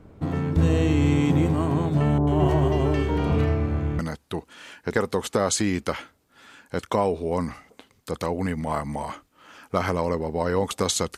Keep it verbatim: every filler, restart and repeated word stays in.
Ja kertooko tämä siitä, että kauhu on tätä unimaailmaa lähellä oleva vai onko tässä, että